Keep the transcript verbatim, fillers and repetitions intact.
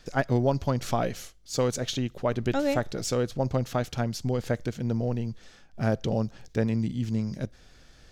one point five. So it's actually quite a bit okay. factor. So it's one point five times more effective in the morning at dawn than in the evening. At